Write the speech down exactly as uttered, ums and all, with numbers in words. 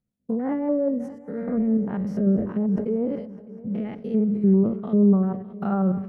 When I was in Minnesota, I did get into a lot of